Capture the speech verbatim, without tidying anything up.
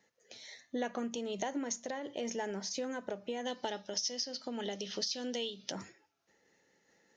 La continuidad muestral es la noción apropiada para procesos como la difusión de hito.